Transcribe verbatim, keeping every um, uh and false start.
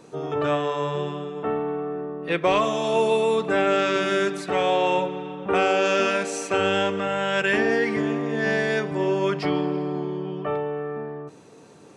خدا عبادت را از ثمره